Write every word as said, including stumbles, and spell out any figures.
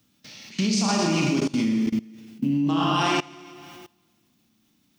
Peace I leave with you, my